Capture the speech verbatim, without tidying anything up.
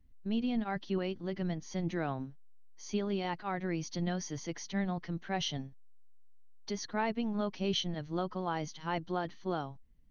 median arcuate ligament syndrome, celiac artery stenosis, external compression. Describing location of localized high blood flow,